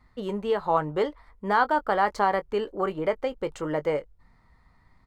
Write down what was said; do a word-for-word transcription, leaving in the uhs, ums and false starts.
இந்திய ஹார்ன்பில் நாகா கலாச்சாரத்தில் ஒரு இடத்தைப் பெற்றுள்ளது.